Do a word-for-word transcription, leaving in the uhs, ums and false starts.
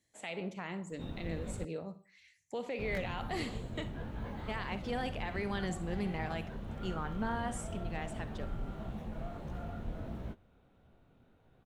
Exciting times, and I know the city will, we'll figure it out. Yeah, I feel like everyone is moving there, like Elon Musk, and you guys have Joe